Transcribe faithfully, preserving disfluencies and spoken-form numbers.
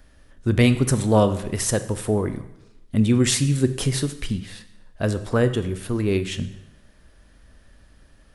The banquet of love is set before you, and you receive the kiss of peace as a pledge of your filiation.